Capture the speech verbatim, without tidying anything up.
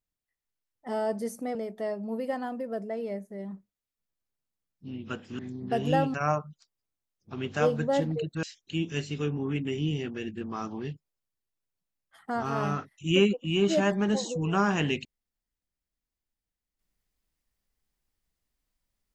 अ, जिसमें लेता है, मूवी का नाम भी बदला ही है ऐसे। बदला नहीं बदला। था। अमिताभ एक बार बच्चन की तो की ऐसी कोई मूवी नहीं है मेरे दिमाग में। हाँ, हाँ ये एक ये मूवी है शायद ना मैंने वो। सुना है लेकिन।